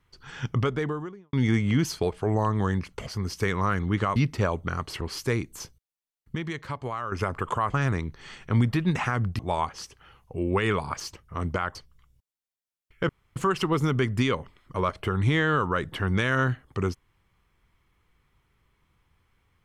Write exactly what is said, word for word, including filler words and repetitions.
but they were really only useful for long-range crossing the state line. We got detailed maps for states, maybe a couple hours after cross planning, and we didn't have lost, way lost on backs. At first, it wasn't a big deal. A left turn here, a right turn there, but as